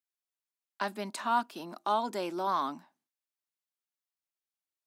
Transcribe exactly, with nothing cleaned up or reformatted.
I've been talking all day long.